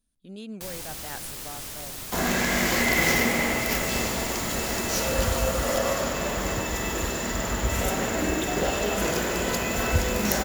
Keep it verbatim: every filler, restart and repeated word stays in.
You needn't worry about that, said Bosco.